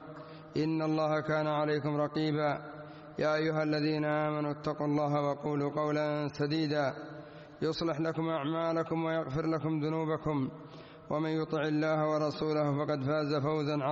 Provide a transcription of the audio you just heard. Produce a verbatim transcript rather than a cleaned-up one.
إن الله كان عليكم رقيبا يا أيها الذين آمنوا اتقوا الله وقولوا قولا سديدا يصلح لكم أعمالكم ويغفر لكم ذنوبكم ومن يطع الله ورسوله فقد فاز فوزا